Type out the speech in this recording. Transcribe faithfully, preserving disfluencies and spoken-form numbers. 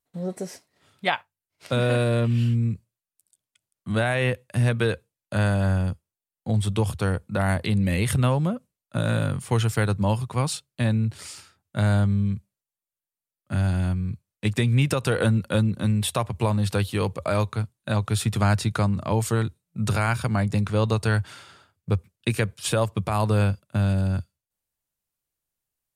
Dat is... Ja. Um, wij hebben uh, onze dochter daarin meegenomen. Uh, voor zover dat mogelijk was. En um, um, ik denk niet dat er een, een, een stappenplan is dat je op elke, elke situatie kan overdragen. Maar ik denk wel dat er... Ik heb zelf bepaalde uh,